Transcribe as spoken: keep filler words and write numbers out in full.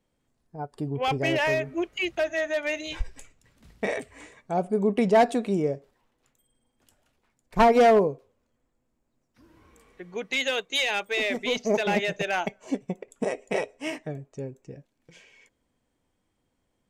आपकी गुट्ठी गायब, गुट्ठी तो दे दे मेरी। आपकी गुट्ठी जा चुकी है, खा गया वो। गुट्ठी जो होती है यहाँ पे बीच चला गया तेरा। अच्छा अच्छा